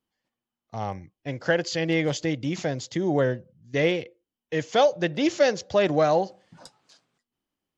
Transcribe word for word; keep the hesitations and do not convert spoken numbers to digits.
Um, and credit San Diego State defense too, where they, it felt the defense played well.